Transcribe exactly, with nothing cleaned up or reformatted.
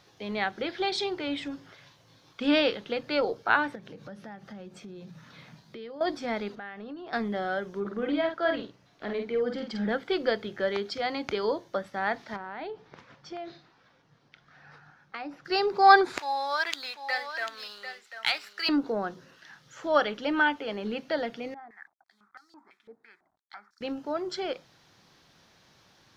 તેને આપણે ફ્લેશિંગ કહીશું. ધ્યેય એટલે તેઓ, પાસ એટલે પસાર થાય છે. તેઓ જ્યારે પાણીની અંદર બુડબુડિયા કરી અને તેઓ જે ઝડપથી ગતિ કરે છે અને તેઓ પસાર થાય છે. આઈસ્ક્રીમ કોન ફોર લિટલ ટમીઝ. આઈસ્ક્રીમ કોન ફોર એટલે માટે અને લિટલ એટલે નાના અને ટમીઝ એટલે પેટ. આઈસ્ક્રીમ કોન છે